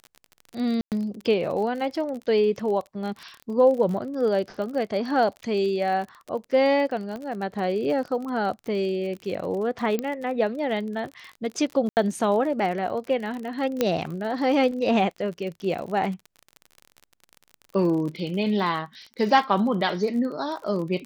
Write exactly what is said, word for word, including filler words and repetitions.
Ừm, kiểu, nói chung tùy thuộc, ờ, gu của mỗi người, có người thấy hợp thì, ờ, ô kê, còn có người mà thấy, ơ, không hợp thì, kiểu, thấy nó nó giống như là nó nó chưa cùng tần số thì bảo là ô kê, nó nó hơi nhảm, nó hơi hơi nhạt, ừ, kiểu, kiểu vậy. Ừ, thế nên là thực ra có một đạo diễn nữa ở Việt